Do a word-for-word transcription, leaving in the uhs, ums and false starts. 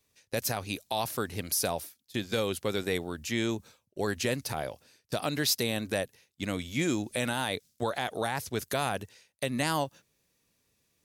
That's how he offered himself to those, whether they were Jew or Gentile, to understand that, you know, you and I were at wrath with God, and now